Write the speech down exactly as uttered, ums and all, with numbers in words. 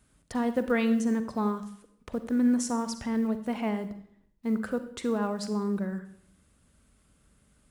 Tie the brains in a cloth, put them in the saucepan with the head, and cook two hours longer.